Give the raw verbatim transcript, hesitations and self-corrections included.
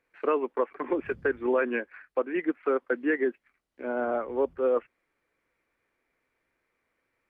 Сразу проснулось опять желание подвигаться, побегать. Вот